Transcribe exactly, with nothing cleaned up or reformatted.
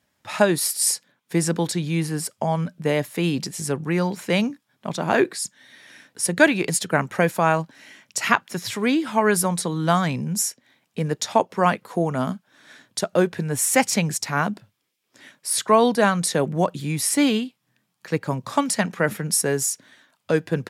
posts visible to users on their feed. This is a real thing, not a hoax. So go to your Instagram profile, tap the three horizontal lines in the top right corner to open the Settings tab, scroll down to What You See, click on Content Preferences, open